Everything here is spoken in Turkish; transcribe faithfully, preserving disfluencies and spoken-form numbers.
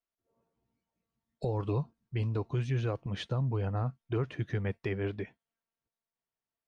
Ordu bin dokuz yüz altmıştan bu yana dört hükûmet devirdi.